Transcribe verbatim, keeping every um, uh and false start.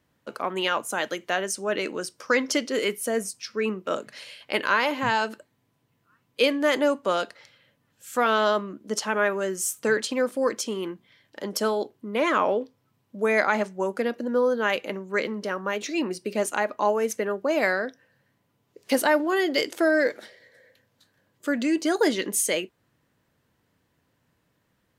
Book on the outside. Like, that is what it was printed to. It says Dream Book. And I have in that notebook from the time I was thirteen or fourteen until now, where I have woken up in the middle of the night and written down my dreams, because I've always been aware, because I wanted it for for due diligence sake.